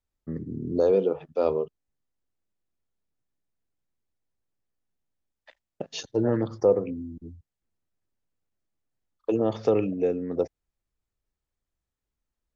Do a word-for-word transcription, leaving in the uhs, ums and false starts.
من اللعيبة اللي بحبها برضه. ماشي، خلينا نختار ال- خلينا نختار ال- المدافع.